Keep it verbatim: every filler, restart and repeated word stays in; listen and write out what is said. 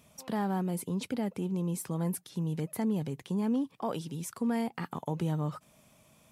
Správame s inšpiratívnymi slovenskými vedcami a vedkyňami o ich výskume a o objavoch.